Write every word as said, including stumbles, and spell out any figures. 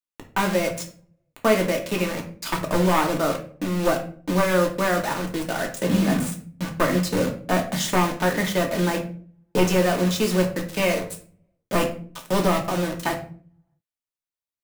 of it quite a bit. Katie and I talk a lot about what where where our boundaries are, because I think that's important to a, a strong partnership, and like the idea that when she's with her kids, like hold off on the tech